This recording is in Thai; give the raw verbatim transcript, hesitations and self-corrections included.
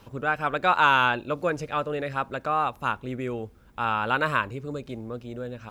ขอบคุณมากครับแล้วก็อ่ารบกวนเช็คเอาท์ตรงนี้นะครับแล้วก็ฝากรีวิวอ่าร้านอาหารที่เพิ่งไปกินเมื่อกี้ด้วยนะครับ